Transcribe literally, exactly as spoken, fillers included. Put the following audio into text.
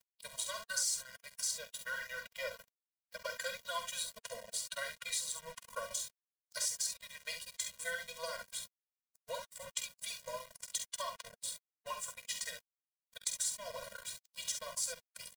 It was not necessary to make the steps very near together, and by cutting notches in the poles, tying pieces of rope across, I succeeded in making two very good ladders, one fourteen feet long with two top poles, one from each tip, and two small ladders, each about seven feet.